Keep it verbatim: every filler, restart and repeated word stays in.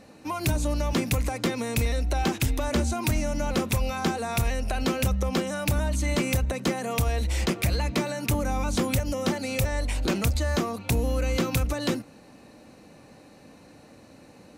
Monazo, no me importa que me mienta, pero eso mío no lo pongas a la venta. No lo tomes a mal si yo te quiero ver. Es que la calentura va subiendo de nivel. La noche es oscura y yo me perdí en